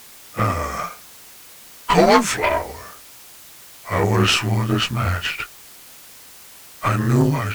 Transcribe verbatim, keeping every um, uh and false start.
Uh, cornflower. I would have swore this matched. I knew I